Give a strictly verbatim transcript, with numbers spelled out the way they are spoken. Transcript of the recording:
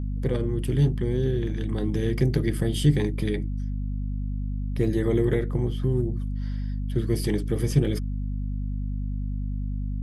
Pero dan mucho el ejemplo de- del man de Kentucky Fried Chicken, que, que él llegó a lograr como su, sus cuestiones profesionales